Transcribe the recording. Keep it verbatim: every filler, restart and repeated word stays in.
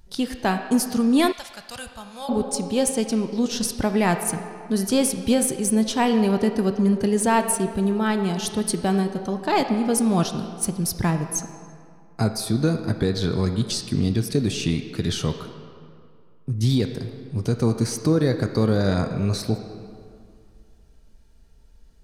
каких-то инструментов, которые помогут тебе с этим лучше справляться. Но здесь без изначальной вот этой вот ментализации и понимания, что тебя на это толкает, невозможно с этим справиться. Отсюда, опять же, логически у меня идет следующий корешок. Диета. Вот эта вот история, которая на слуху